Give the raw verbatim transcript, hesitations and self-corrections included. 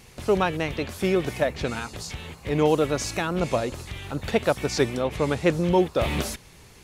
Electromagnetic field detection apps in order to scan the bike and pick up the signal from a hidden motor.